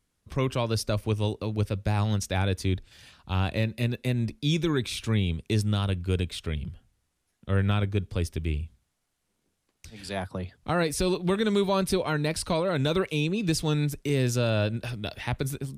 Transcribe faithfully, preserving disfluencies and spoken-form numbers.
approach all this stuff with a with a balanced attitude, uh, and and and either extreme is not a good extreme, or not a good place to be. Exactly. All right, so we're going to move on to our next caller, another Amy. This one is uh happens